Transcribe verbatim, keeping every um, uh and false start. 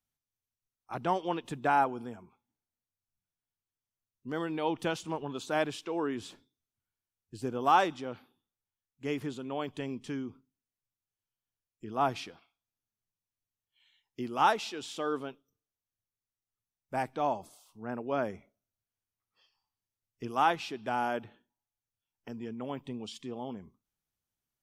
I don't want it to die with them. Remember in the Old Testament, one of the saddest stories is that Elijah gave his anointing to Elisha. Elisha's servant backed off, ran away. Elisha died, and the anointing was still on him.